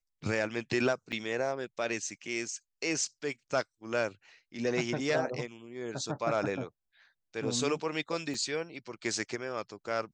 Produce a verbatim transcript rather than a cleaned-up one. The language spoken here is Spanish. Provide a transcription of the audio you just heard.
Realmente la primera me parece que es espectacular y la elegiría Claro. en un universo paralelo, pero solo Mm, por mi condición y porque sé que me va a tocar